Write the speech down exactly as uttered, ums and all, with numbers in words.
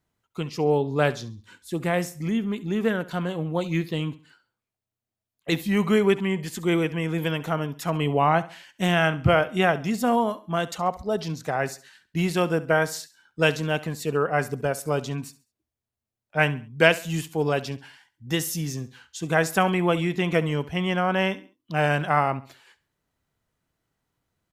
Control Legend. So guys, leave me leave it in a comment on what you think. If you agree with me, disagree with me, leave it in a comment, tell me why. And but yeah, these are my top legends, guys. These are the best legend I consider as the best legends and best useful legend this season. So guys, tell me what you think and your opinion on it. And um